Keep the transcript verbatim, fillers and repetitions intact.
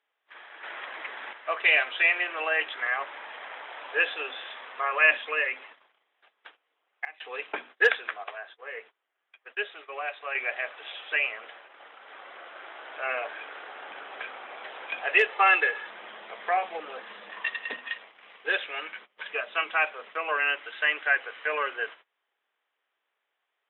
Okay, I'm sanding the legs now. This is my last leg. Actually, this is my last leg. But this is the last leg I have to sand. Uh, I did find a, a problem with this one. It's got some type of filler in it, the same type of filler that